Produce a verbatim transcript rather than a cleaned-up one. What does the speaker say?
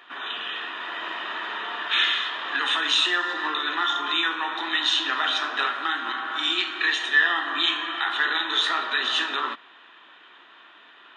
Los fariseos, como los demás judíos, no comen sin lavarse ante las manos y restregaban bien, aferrándose a la tradición de los